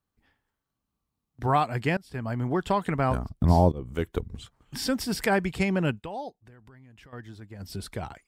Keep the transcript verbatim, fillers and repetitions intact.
brought against him. I mean, we're talking about yeah, and all the victims. Since this guy became an adult, they're bringing charges against this guy.